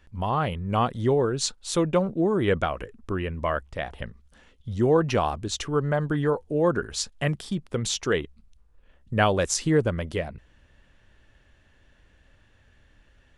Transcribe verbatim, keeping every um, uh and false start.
Mine, not yours, so don't worry about it, Brian barked at him. Your job is to remember your orders and keep them straight. Now let's hear them again.